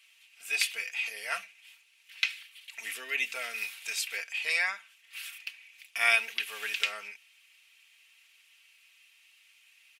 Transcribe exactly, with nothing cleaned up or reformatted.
this bit here. We've already done this bit here, and we've already done